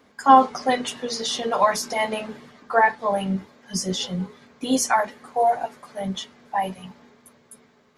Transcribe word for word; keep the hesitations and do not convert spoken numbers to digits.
Called clinch position or standing grappling position, these are the core of clinch fighting.